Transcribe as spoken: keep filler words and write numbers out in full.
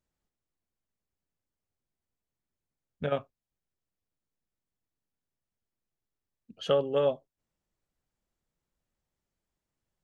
اه، ما شاء الله.